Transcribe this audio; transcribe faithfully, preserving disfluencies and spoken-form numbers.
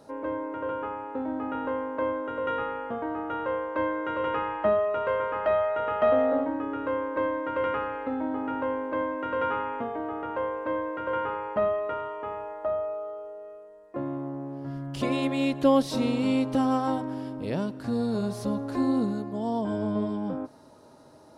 君とした約束も